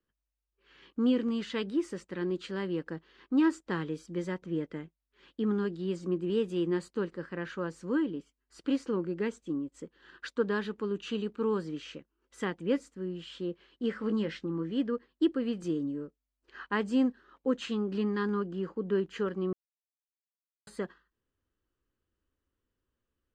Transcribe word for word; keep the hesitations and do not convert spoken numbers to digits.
Мирные шаги со стороны человека не остались без ответа, и многие из медведей настолько хорошо освоились с прислугой гостиницы, что даже получили прозвище, соответствующие их внешнему виду и поведению. Один очень длинноногий и худой черный медведь